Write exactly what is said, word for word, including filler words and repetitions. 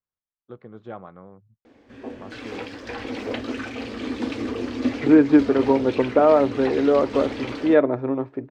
lo que nos llama, ¿no? Más que Sí, sí, pero como me contabas de luego todas tus piernas en un hospital.